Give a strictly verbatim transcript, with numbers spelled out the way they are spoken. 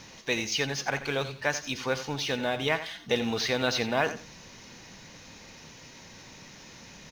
expediciones arqueológicas y fue funcionaria del Museo Nacional